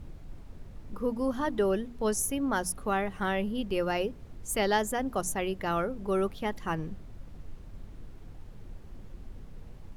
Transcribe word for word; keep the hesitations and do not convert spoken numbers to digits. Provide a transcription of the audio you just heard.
ঘুগুহা দৌল পশ্চিম মাছখোৱাৰ হাৰ্হি দেৱাই চেলাজান কছাৰী গাঁৱৰ গৰখীয়া থান